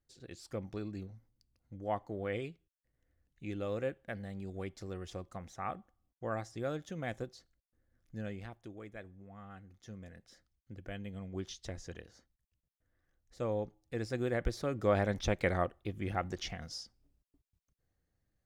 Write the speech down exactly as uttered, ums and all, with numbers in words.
it's completely walk away. You load it and then you wait till the result comes out. Whereas the other two methods, you know, you have to wait that one to two minutes, depending on which test it is. So it is a good episode. Go ahead and check it out if you have the chance.